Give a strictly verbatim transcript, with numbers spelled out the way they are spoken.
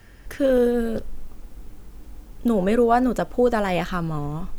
คือหนูไม่รู้ว่าหนูจะพูดอะไรอะค่ะหมอ